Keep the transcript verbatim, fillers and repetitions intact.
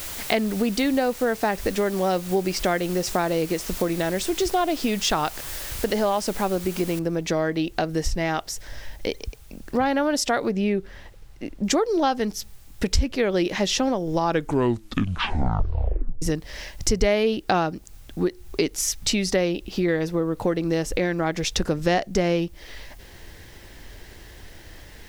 And we do know for a fact that Jordan Love will be starting this Friday against the forty-niners, which is not a huge shock, but that he'll also probably be getting the majority of the snaps. Ryan, I want to start with you. Jordan Love in particularly has shown a lot of growth in season. Today, um, it's Tuesday here as we're recording this. Aaron Rodgers took a vet day.